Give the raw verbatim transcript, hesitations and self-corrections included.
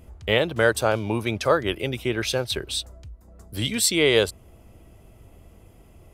and Maritime Moving Target Indicator sensors. The U C A S